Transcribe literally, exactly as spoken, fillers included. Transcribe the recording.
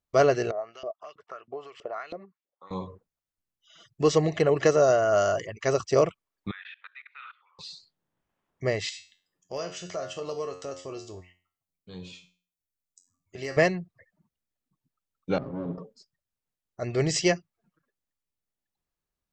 بلد اللي عندها اكتر جزر في العالم. اه. بص ممكن اقول كذا، يعني كذا اختيار. ماشي هديك ثلاث فرص. ماشي. هو مش هتطلع ان شاء الله بره الثلاث فرص دول. ماشي. اليابان. لا غلط. اندونيسيا.